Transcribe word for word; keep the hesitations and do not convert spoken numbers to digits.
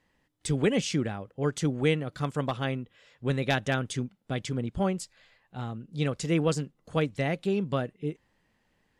to win a shootout or to win a come from behind when they got down to by too many points. Um, you know, today wasn't quite that game, but it,